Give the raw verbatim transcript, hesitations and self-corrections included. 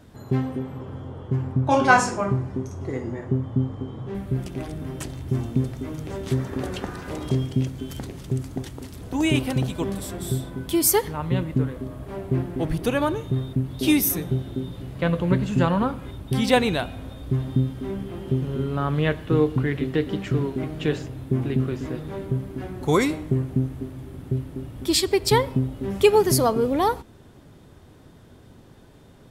কোন ক্লাসে পড়ো? Ten ma'am. তুই এইখানে কি করতেছিস? কি হইছে? লামিয়া ভিতরে। ও ভিতরে মানে কি হইছে? কেন তোমরা কিছু জানো না? কি জানি না। লামিয়ার তো ক্রেডিটে কিছু পিকচার্স ক্লিক হইছে। কই? কিসের পিকচার? কি বলতেছো বাবু এগুলা?